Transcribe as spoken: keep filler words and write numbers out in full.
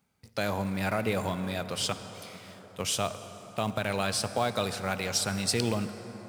hommia, radiohommia tuossa tuossa tamperelaisessa paikallisradiossa, niin silloin